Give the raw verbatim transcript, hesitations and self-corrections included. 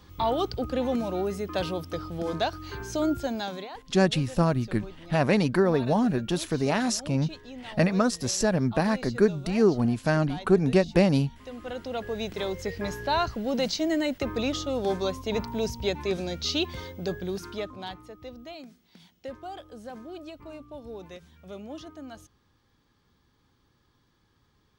Judgy thought he could have any girl he wanted just for the asking, and it must have set him back a good deal when he found he couldn't get Benny. Температура повітря у цих містах буде чи не найтеплішою в області від плюс п'яти вночі до плюс п'ятнадцяти в день. Тепер за будь-якої погоди ви можете нас